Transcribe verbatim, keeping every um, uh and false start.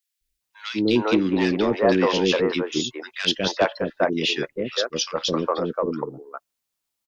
No hi tinc disponibilitat o interès legítim en cas que es tracti d'una queixa per les persones que el formulen.